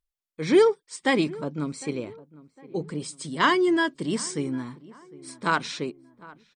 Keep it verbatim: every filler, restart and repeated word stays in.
Жил старик в одном селе. У крестьянина три сына. Старший